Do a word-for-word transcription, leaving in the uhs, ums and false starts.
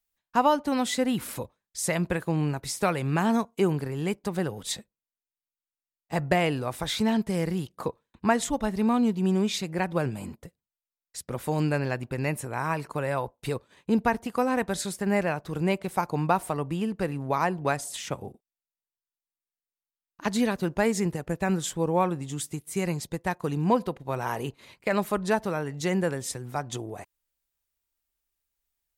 a volte uno sceriffo, sempre con una pistola in mano e un grilletto veloce. È bello, affascinante e ricco, ma il suo patrimonio diminuisce gradualmente. Sprofonda nella dipendenza da alcol e oppio, in particolare per sostenere la tournée che fa con Buffalo Bill per il Wild West Show. Ha girato il paese interpretando il suo ruolo di giustiziere in spettacoli molto popolari che hanno forgiato la leggenda del selvaggio West.